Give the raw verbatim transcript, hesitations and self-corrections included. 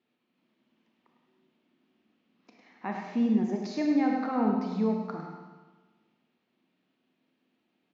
афина зачем мне аккаунт okko